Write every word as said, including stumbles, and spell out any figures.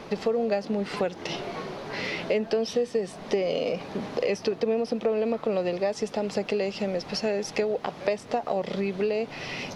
Fue un gas muy fuerte. Entonces, este, estu tuvimos un problema con lo del gas y estamos aquí. Le dije a mi esposa, es que apesta horrible.